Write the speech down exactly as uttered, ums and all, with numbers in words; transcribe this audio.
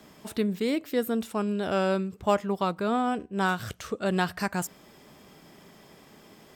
Auf dem Weg, wir sind von ähm, Port l'Ouragan nach, äh, nach Carcassonne